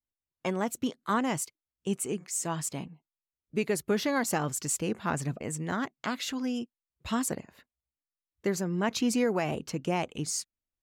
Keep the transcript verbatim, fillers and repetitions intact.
And let's be honest, it's exhausting because pushing ourselves to stay positive is not actually positive. There's a much easier way to get a